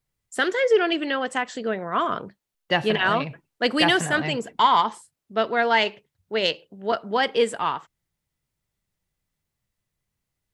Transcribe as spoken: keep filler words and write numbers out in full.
sometimes we don't even know what's actually going wrong. Definitely. You know, like we Definitely. know something's off, but we're like, wait, what, what is off?